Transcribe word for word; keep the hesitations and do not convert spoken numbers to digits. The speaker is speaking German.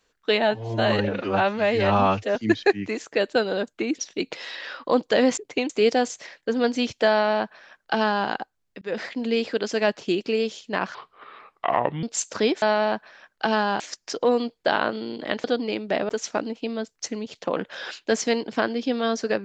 Früher Oh mein Gott, waren wir ja ja, nicht auf Teamspeak. Discord, sondern auf Teamspeak. Und da ist Teamspeak, dass, dass man sich da äh, wöchentlich oder sogar täglich nach abends trifft äh, äh, und dann einfach dann nebenbei, aber das fand ich immer ziemlich toll. Das find, fand ich immer sogar